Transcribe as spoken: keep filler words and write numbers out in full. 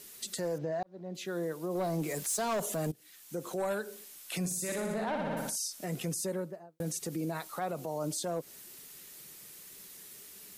to the evidentiary ruling itself, and the court considered the evidence and considered the evidence to be not credible. And so